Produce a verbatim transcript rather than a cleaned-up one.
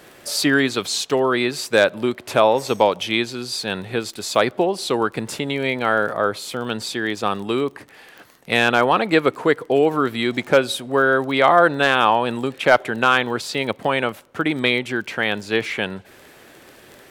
series of stories that Luke tells about Jesus and his disciples. So we're continuing our, our sermon series on Luke. And I want to give a quick overview because where we are now in Luke chapter nine, we're seeing a point of pretty major transition.